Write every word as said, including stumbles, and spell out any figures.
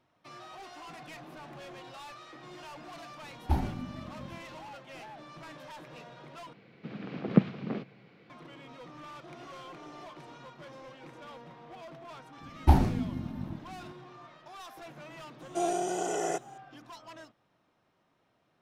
All trying to get somewhere in life. You know, what a great experience. I'll do it all again. Fantastic. Long it's been in your blood. You are a boxing professional yourself. What advice would you give to Leon? Well, all I'll say to Leon tonight, you've got one of